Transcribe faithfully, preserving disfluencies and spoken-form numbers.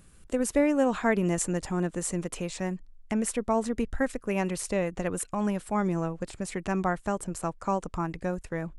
There was very little heartiness in the tone of this invitation, and Mister Balderby perfectly understood that it was only a formula which Mister Dunbar felt himself called upon to go through.